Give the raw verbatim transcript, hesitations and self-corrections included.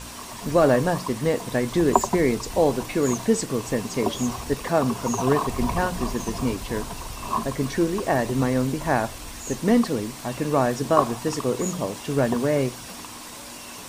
While I must admit that I do experience all the purely physical sensations that come from horrific encounters of this nature, I can truly add in my own behalf that mentally I can rise above the physical impulse to run away.